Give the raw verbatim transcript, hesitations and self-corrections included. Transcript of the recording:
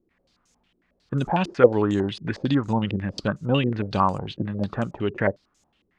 In the past several years, the city of Bloomington has spent millions of dollars in an attempt to attract